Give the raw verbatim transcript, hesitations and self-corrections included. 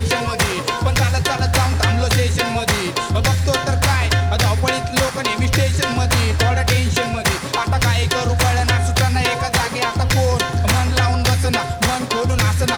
पण चालत चालत जाऊन थांबलो स्टेशन मध्ये, बघतो तर काय धावपळीत लोक नेहमी स्टेशन मध्ये, थोडं टेन्शन मध्ये. आता काय करू कळना सुचना एका जागी, आता कोण मन लावून बसना, मन खोलून हसना,